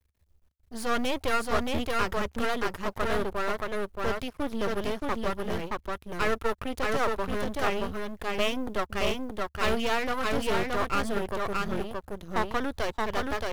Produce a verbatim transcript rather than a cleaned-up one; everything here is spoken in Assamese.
জনে তেওঁৰ পত্নীক আঘাত কৰা লোকসকলৰ ওপৰত প্ৰতিশোধ ল'বলৈ শপত লয় আৰু প্ৰকৃততে অপহৰণকাৰী, বেংক ডকাইত আৰু ইয়াৰ লগত জড়িত আন লোককো ধৰি সকলো তথ্যদাতাক